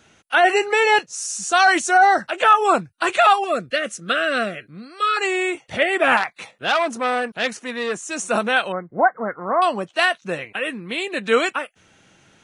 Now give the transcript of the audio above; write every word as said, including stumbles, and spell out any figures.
I didn't mean it! Sorry, sir! I got one! I got one! That's mine! Money! Payback! That one's mine. Thanks for the assist on that one. What went wrong with that thing? I didn't mean to do it. I...